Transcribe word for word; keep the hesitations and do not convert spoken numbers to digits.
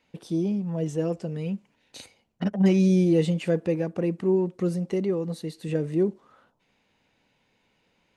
aqui, mais ela também. E a gente vai pegar pra ir pro, pros interior. Não sei se tu já viu.